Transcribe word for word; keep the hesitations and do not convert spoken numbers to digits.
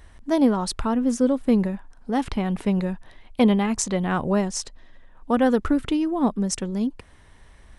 Then he lost part of his little finger, left-hand finger, in an accident out west. What other proof do you want, Mister Link?"